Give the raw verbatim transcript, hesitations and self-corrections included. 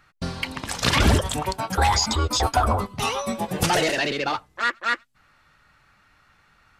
Class teacher. Vale, bien, bien, bien, vamos.